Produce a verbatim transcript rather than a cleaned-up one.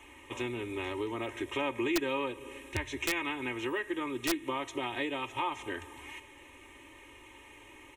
And uh, we went up to Club Lido at Texarkana, and there was a record on the jukebox by Adolf Hoffner.